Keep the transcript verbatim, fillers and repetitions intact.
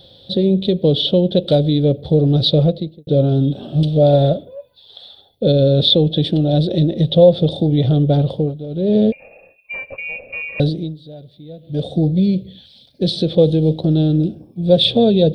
اینکه با صوت قوی و پرمساحتی که دارند و صوتشون از انعطاف خوبی هم برخورداره، از این ظرفیت به خوبی استفاده بکنن و شاید